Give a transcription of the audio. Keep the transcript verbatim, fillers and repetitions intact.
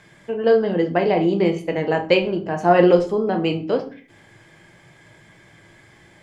ser los mejores bailarines, tener la técnica, saber los fundamentos